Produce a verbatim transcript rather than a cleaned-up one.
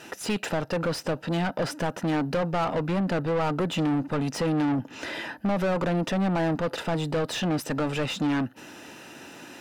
Akcji czwartego stopnia ostatnia doba objęta była godziną policyjną. Nowe ograniczenia mają potrwać do trzynastego września.